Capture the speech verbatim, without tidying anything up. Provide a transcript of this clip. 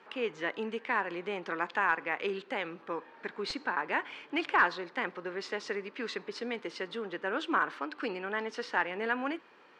Parcheggia, indicare lì dentro la targa e il tempo per cui si paga. Nel caso il tempo dovesse essere di più, semplicemente si aggiunge dallo smartphone, quindi non è necessaria né la moneta